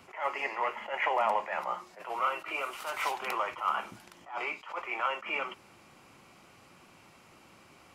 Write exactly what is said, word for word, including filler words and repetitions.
County in north central Alabama until nine p m Central Daylight Time. At eight twenty-nine p m